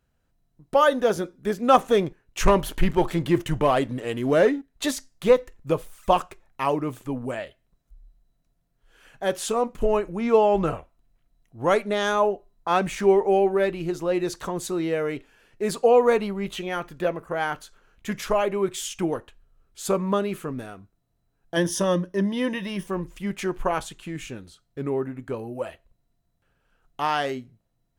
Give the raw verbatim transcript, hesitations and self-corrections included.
Biden doesn't, there's nothing Trump's people can give to Biden anyway. Just get the fuck out of the way. At some point, we all know. Right now, I'm sure already his latest consigliere is already reaching out to Democrats to try to extort some money from them and some immunity from future prosecutions in order to go away. I